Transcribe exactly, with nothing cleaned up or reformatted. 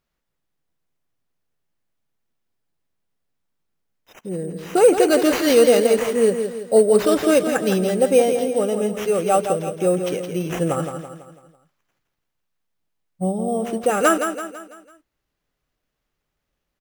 嗯，所以这个就是有点类似，我我说，所以他你们那边英国那边只有要求你丢简历是吗？哦，是这样，那